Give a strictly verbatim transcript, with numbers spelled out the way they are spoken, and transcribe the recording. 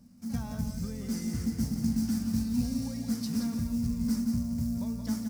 การเพลงมวยชนะบองจับ